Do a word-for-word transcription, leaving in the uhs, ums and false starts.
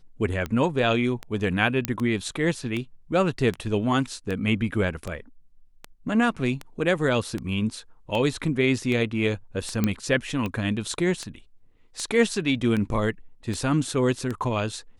would have no value were there not a degree of scarcity relative to the wants that may be gratified. Monopoly, whatever else it means, always conveys the idea of some exceptional kind of scarcity. Scarcity due in part to some source or cause